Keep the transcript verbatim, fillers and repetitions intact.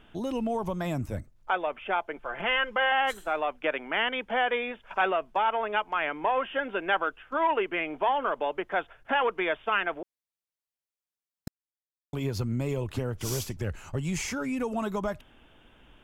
a little more of a man thing. I love shopping for handbags. I love getting mani-pedis. I love bottling up my emotions and never truly being vulnerable because that would be a sign of... ...is a male characteristic there. Are you sure you don't want to go back...